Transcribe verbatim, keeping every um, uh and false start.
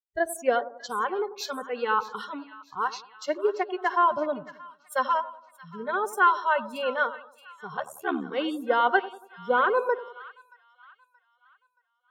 तस्य चालनक्षमतया अहम् आश्चर्यचकितः अभवम्। सः विना साहाय्येन सहस्रं मैल् यावत् यानं